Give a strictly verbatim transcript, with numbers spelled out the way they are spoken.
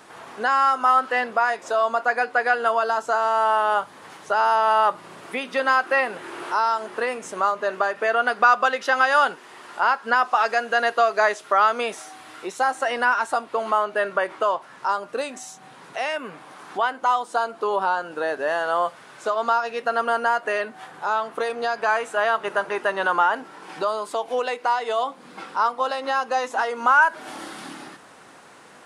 na mountain bike. So matagal-tagal na wala sa sa video natin ang Trinx mountain bike, pero nagbabalik siya ngayon at napakaganda nito guys, promise. Isa sa inaasam kong mountain bike to, ang Trinx M one thousand two hundred. Ayan, oh. So kung makikita naman natin ang frame niya guys, ayan, kitang-kita nyo naman. So kulay tayo, ang kulay niya guys ay matte